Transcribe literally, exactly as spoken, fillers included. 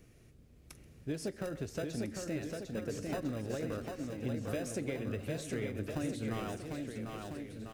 This occurred to such an extent that the Department of Labor investigated the history of the claims denial